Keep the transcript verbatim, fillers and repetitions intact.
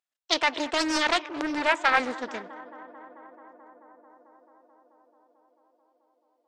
eta britainiarrek mundura zabaldu zuten.